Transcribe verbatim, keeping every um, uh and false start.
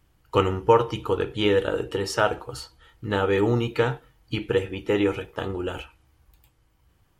con un pórtico de piedra de tres arcos, nave única y presbiterio rectangular.